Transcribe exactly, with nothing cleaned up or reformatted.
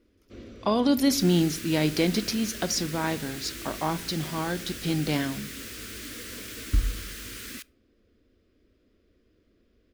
All of this means the identities of survivors are often hard to pin down.